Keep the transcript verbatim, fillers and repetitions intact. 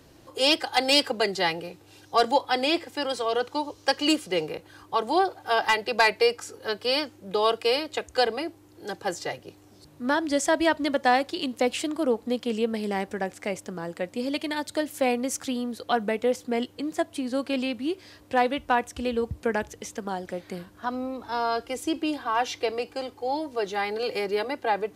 एक अनेक बन जाएंगे और वो अनेक फिर उस औरत को तकलीफ देंगे और वो एंटीबायोटिक्स के दौर के चक्कर में फंस जाएगी। मैम जैसा भी आपने बताया कि इन्फेक्शन को रोकने के लिए महिलाएं प्रोडक्ट्स का इस्तेमाल करती है, लेकिन आजकल फेयरनेस क्रीम्स और बेटर स्मेल इन सब चीज़ों के लिए भी प्राइवेट पार्ट्स के लिए लोग प्रोडक्ट्स इस्तेमाल करते हैं। हम आ, किसी भी हार्श केमिकल को वजाइनल एरिया में प्राइवेट